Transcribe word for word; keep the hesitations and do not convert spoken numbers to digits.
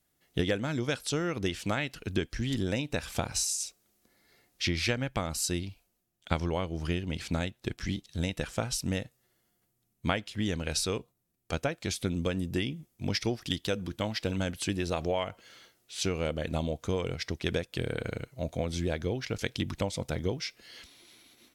Il y a également l'ouverture des fenêtres depuis l'interface. J'ai jamais pensé à vouloir ouvrir mes fenêtres depuis l'interface, mais Mike, lui, aimerait ça. Peut-être que c'est une bonne idée. Moi, je trouve que les quatre boutons, je suis tellement habitué de les avoir sur, ben, dans mon cas, là, je suis au Québec, euh, on conduit à gauche, là, fait que les boutons sont à gauche.